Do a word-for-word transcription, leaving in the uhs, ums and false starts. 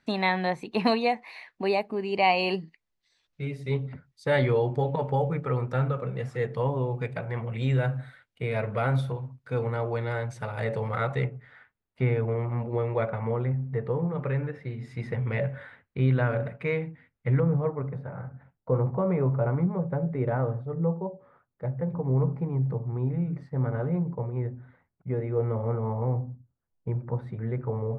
fascinando, así que voy a, voy a acudir a él. Sí, sí. O sea, yo poco a poco y preguntando aprendí a hacer de todo, que carne molida, que garbanzo, que una buena ensalada de tomate, que un buen guacamole. De todo uno aprende si, si se esmera. Y la verdad es que es lo mejor porque, o sea, conozco amigos que ahora mismo están tirados. Esos locos gastan como unos quinientos mil semanales en comida. Yo digo, no, no, imposible, ¿cómo